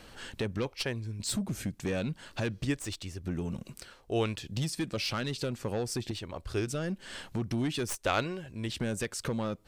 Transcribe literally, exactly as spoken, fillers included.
der Blockchain hinzugefügt werden, halbiert sich diese Belohnung. Und dies wird wahrscheinlich dann voraussichtlich im April sein, wodurch es dann nicht mehr sechs Komma